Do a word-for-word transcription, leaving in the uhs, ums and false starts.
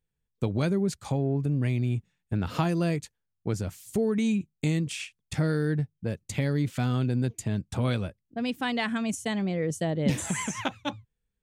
The weather was cold and rainy, and the highlight was a forty-inch turd that Terry found in the tent toilet. Let me find out how many centimeters that is.